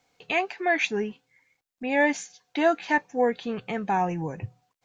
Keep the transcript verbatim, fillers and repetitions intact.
And commercially, Meera still kept working in Bollywood.